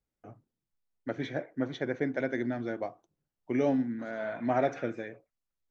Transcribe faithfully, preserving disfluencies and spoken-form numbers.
ما فيش ه... ما فيش هدفين ثلاثه جبناهم زي بعض، كلهم آه، مهارات فرديه.